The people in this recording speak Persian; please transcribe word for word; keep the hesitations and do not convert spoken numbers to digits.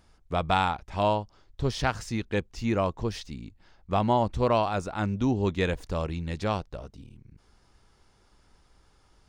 و بعدها تو شخصی قبطی را کشتی و ما تو را از اندوه و گرفتاری نجات دادیم.